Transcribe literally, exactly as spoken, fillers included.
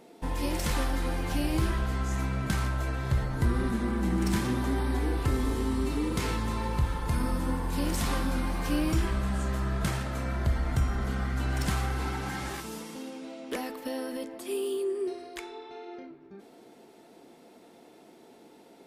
Black velveteen.